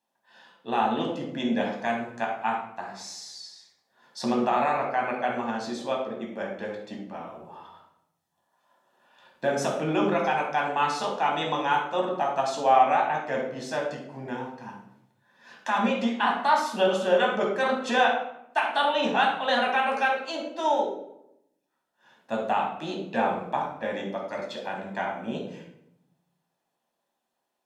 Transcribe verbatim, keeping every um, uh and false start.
lalu dipindahkan ke atas, sementara rekan-rekan mahasiswa beribadah di bawah. Dan sebelum rekan-rekan masuk, kami mengatur tata suara agar bisa digunakan. Kami di atas, saudara-saudara, bekerja, tak terlihat oleh rekan-rekan itu. Tetapi dampak dari pekerjaan kami